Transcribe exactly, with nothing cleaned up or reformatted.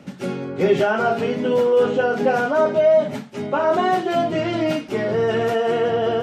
que ya no has visto los canapés pa' me dedicar.